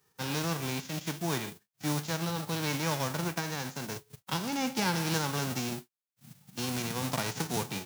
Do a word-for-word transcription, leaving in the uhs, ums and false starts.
നല്ലൊരു റിലേഷൻഷിപ്പ് വരും, ഫ്യൂച്ചറിൽ നമുക്കൊരു വലിയ ഓർഡർ കിട്ടാൻ ചാൻസ് ഉണ്ട്. അങ്ങനെയൊക്കെ ആണെങ്കിൽ നമ്മൾ എന്ത് ചെയ്യും, ഈ മിനിമം പ്രൈസ് കോട്ട് ചെയ്യും.